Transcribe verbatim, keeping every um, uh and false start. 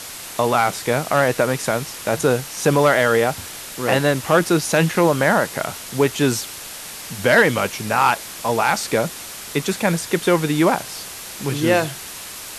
Alaska. All right, that makes sense. That's a similar area. Right. And then parts of Central America, which is very much not Alaska. It just kind of skips over the U S, which yeah. is